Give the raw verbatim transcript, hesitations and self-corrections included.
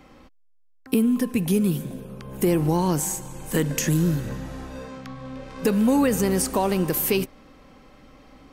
In the beginning, there was the dream. The Muezzin is calling the faith.